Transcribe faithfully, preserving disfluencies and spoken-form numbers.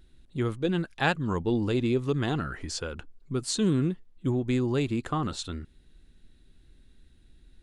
"You have been an admirable lady of the manor," he said, "but soon you will be Lady Conniston."